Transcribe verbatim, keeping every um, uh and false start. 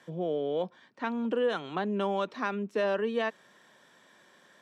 โอ้โฮ ทั้งเรื่องมโนธรรม จริย